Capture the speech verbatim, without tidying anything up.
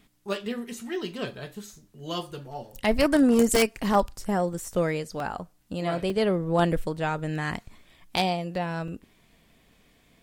Like, it's really good. I just love them all. I feel the music helped tell the story as well. You know, right. They did a wonderful job in that. And um,